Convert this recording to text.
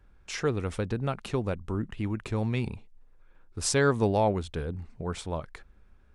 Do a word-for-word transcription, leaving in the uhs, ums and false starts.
Sure that if I did not kill that brute, he would kill me. The Sayer of the Law was dead, worse luck.